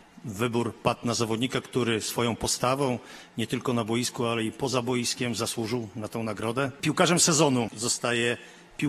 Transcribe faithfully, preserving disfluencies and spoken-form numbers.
Wybór padł na zawodnika, który swoją postawą, nie tylko na boisku, ale i poza boiskiem zasłużył na tę nagrodę. Piłkarzem sezonu zostaje